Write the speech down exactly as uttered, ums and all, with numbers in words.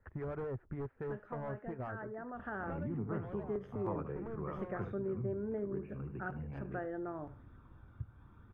Chdi o'r F P S A coleg a Gaia mae rhan wedi dydd Llun, felly gallwn ni ddim mynd ar cyfau yn ôl.